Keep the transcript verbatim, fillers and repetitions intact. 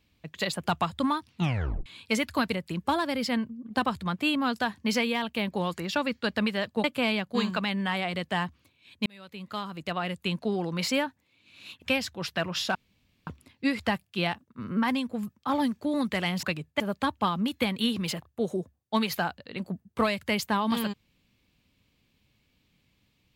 kyseistä tapahtumaa. Ja sitten kun me pidettiin palaveri sen tapahtuman tiimoilta, niin sen jälkeen kun oltiin sovittu, että mitä kun tekee ja kuinka mm. mennään ja edetään, niin me juotiin kahvit ja vaihdettiin kuulumisia. Keskustelussa yhtäkkiä mä niin kuin aloin kuuntelemaan tätä tapaa, miten ihmiset puhu omista niin kuin projekteistaan, omasta mm.